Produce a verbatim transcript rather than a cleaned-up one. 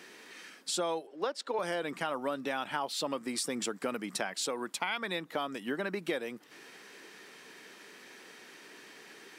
So let's go ahead and kind of run down how some of these things are going to be taxed. So retirement income that you're going to be getting